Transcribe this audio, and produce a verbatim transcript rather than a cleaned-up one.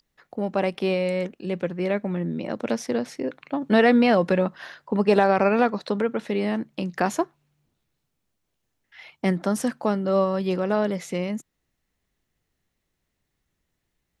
como para que le perdiera como el miedo, por así decirlo. No era el miedo, pero como que le agarrara la costumbre preferida en casa. Entonces, cuando llegó la adolescencia,